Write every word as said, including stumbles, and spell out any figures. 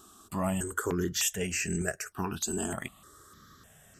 Bryan College Station metropolitan area.